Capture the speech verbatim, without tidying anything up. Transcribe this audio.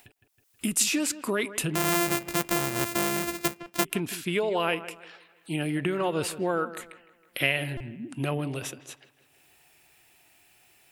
it's just great to know. It can feel like, you know, you're doing all this work and no one listens.